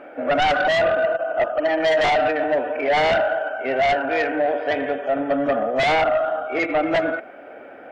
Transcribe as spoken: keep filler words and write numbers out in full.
बनाकर अपने में राजवीर मुख किया। ये राजवीर मुख से जो तन बंधन हुआ, ये बंधन